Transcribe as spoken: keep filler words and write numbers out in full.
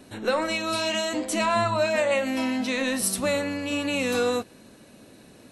Lonely wooden tower, and just when you knew